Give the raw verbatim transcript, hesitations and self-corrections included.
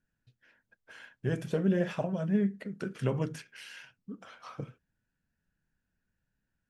ايه انت بتعمل ايه؟ حرام عليك، انت أنت لو مت.